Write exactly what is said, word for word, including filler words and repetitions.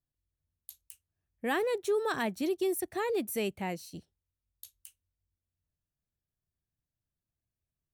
Ranar Juma'a jirgin su Khalid zai tashi.